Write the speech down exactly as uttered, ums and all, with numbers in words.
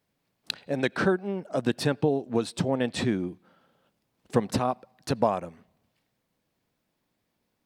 And the curtain of the temple was torn in two from top to bottom.